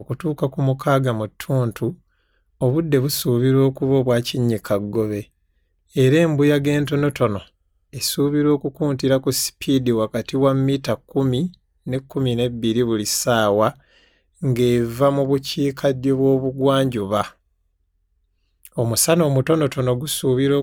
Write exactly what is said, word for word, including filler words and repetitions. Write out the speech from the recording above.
okutuuka ku mukaaga mu ttuntu, obudde busuubirwa okuba obwa kinnyikaggobe, era embuyaga entonotono esuubirwa okukuntira ku sipiidi wakati wa mita kkumi ne kkumi n'ebbiri buli ssaawa ng'eva mu bukiikaddyo bw'obugwanjuba. Omusana omutonotono gusuubirwa